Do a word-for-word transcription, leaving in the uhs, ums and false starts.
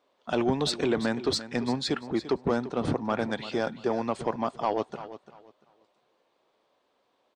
Algunos elementos en un circuito pueden transformar energía de una forma a otra.